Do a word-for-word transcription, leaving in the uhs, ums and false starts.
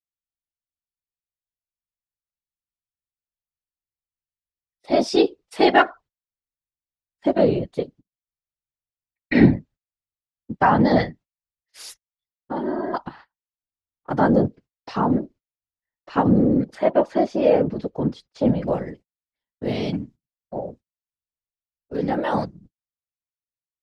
세 시? 새벽? 새벽이겠지? 나는, 아, 아, 나는 밤, 밤 새벽 세 시에 무조건 취침이 걸려. 왜, 어, 왜냐면,